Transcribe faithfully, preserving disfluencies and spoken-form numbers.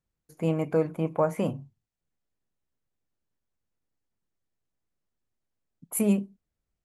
tiene todo el tiempo así. Sí,